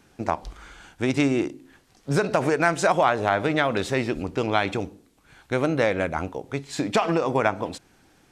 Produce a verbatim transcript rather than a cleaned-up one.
dân tộc. Vậy thì dân tộc Việt Nam sẽ hòa giải với nhau để xây dựng một tương lai chung. Cái vấn đề là Đảng Cộng, cái sự chọn lựa của Đảng Cộng sản